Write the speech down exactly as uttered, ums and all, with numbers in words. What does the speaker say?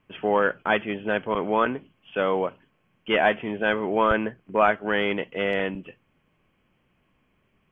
for iTunes nine point one. So get iTunes nine point one, Black Rain, and